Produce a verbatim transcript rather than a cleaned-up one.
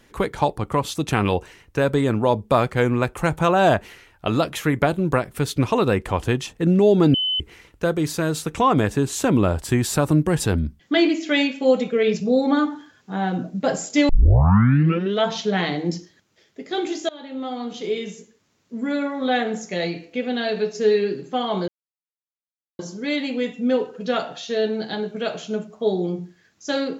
Quick hop across the channel. Debbie and Rob Buck own Le Crêpe, a luxury bed and breakfast and holiday cottage in Normandy. Debbie says the climate is similar to southern Britain. Maybe three, four degrees warmer, um, but still lush land. The countryside in Marche is rural landscape given over to farmers, really with milk production and the production of corn. So